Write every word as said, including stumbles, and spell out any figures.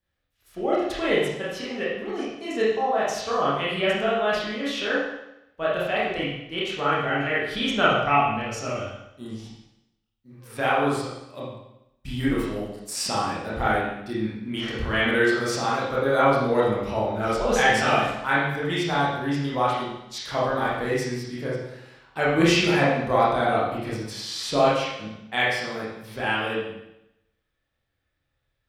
For the Twins, a team that really isn't all that strong, and he hasn't done the last few years, sure, but the fact that they ditched Ron Gardenhire, he's not a problem in Minnesota. That was a beautiful sign. That probably didn't meet the parameters of the sonnet, but that was more than a poem. That was Close excellent. I'm the reason I, the reason you watch me cover my face is because I wish you hadn't brought that up because it's such an excellent, valid